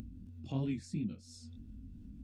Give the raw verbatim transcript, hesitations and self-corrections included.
Polysemous.